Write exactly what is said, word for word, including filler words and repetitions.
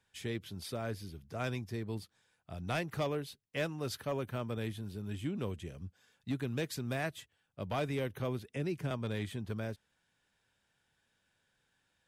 shapes and sizes of dining tables, uh, nine colors, endless color combinations. And as you know, Jim, you can mix and match uh, by the art colors, any combination to match